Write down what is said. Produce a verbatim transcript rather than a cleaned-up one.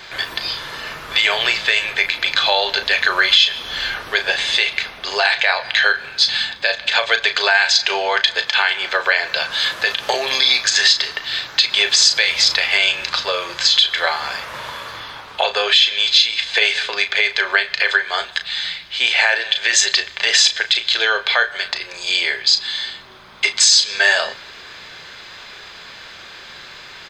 The only thing that could be called a decoration were the thick, blackout curtains that covered the glass door to the tiny veranda that only existed to give space to hang clothes to dry. Although Shinichi faithfully paid the rent every month, he hadn't visited this particular apartment in years. It smelled